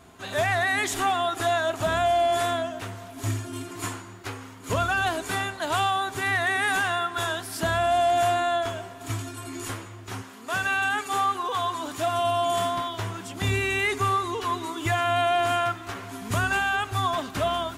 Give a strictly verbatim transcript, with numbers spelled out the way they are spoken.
عشق در بر کله بنهادم از سر منم محتاج میگویم منم محتاج